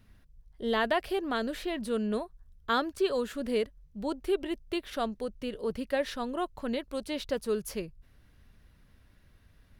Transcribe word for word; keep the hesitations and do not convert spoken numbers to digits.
লাদাখের মানুষের জন্য আমচি ওষুধের বুদ্ধিবৃত্তিক সম্পত্তির অধিকার সংরক্ষণের প্রচেষ্টা চলছে।